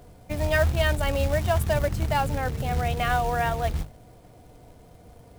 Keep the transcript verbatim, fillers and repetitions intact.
Cruising R P Ms, I mean, we're just over two thousand R P M right now. We're at like